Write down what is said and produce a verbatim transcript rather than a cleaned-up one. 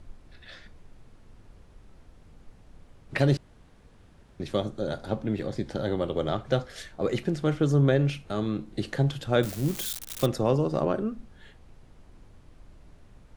Kann ich Ich war, äh, habe nämlich auch die Tage mal darüber nachgedacht. Aber ich bin zum Beispiel so ein Mensch, ähm, ich kann total gut von zu Hause aus arbeiten.